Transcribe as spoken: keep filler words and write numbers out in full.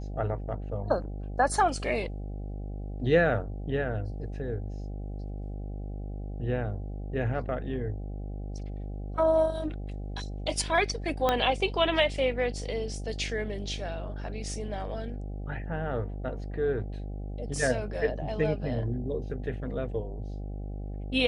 I love that film. Oh, that sounds great. Yeah, yeah, it is. Yeah, yeah. How about you? Um, it's hard to pick one. I think one of my favorites is The Truman Show. Have you seen that one? I have. That's good. It's Yeah, so it gets good. you I love thinking it. on lots of different levels. Yeah.